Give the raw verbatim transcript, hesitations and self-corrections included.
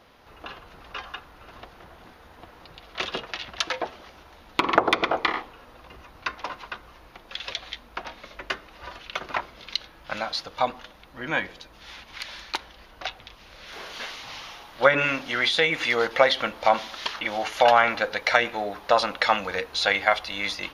And that's the pump removed. When you receive your replacement pump, you will find that the cable doesn't come with it, so you have to use the